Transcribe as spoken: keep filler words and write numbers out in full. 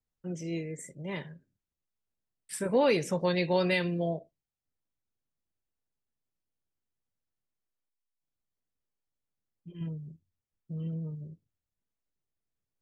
感じですね。すごい、そこにごねんも。うん。うん。